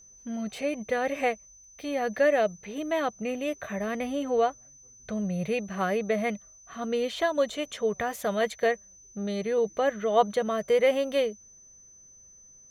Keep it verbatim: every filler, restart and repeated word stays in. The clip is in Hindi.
मुझे डर है कि अगर अब भी मैं अपने लिए खड़ा नहीं हुआ, तो मेरे भाई बहन हमेशा मुझे छोटा समझ कर मेरे ऊपर रौब जमाते रहेंगे।